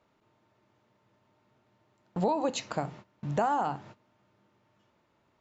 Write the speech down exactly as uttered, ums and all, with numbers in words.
вовочка да